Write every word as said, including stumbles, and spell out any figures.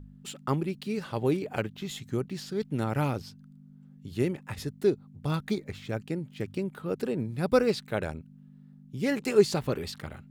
اوس امریکی ہوٲیی اڈچہ سیکورٹی سۭتۍ ناراض ییٚمۍ اسہ تہٕ باقی ایشیا کٮ۪ن چیکنگ خٲطرٕ نیبر ٲسۍ کڑان ییٚلہ تہ أسۍ سفر ٲسۍ کران۔